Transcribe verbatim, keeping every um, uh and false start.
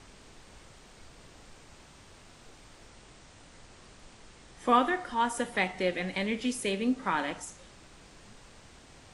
For other cost-effective and energy-saving products,